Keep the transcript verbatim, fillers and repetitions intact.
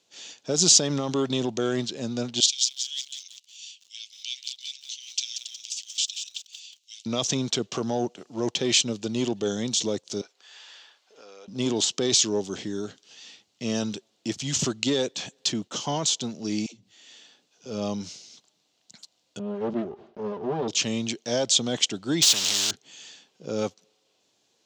has the same number of needle bearings, and then it just nothing to promote rotation of the needle bearings like the uh, needle spacer over here. And if you forget to constantly um, uh, every uh, oil change, add some extra grease in here, uh,